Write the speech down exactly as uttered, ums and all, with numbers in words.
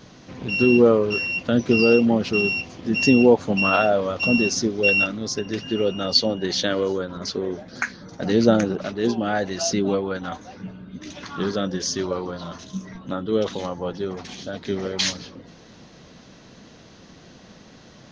You do well. Thank you very much. Oh. The thing work for my eye. I can't see well now. No say this period now sun they shine well well now. So at the use at the use my eye they see well well now. The use they see well well now. Now do well for my body. Oh. Thank you very much.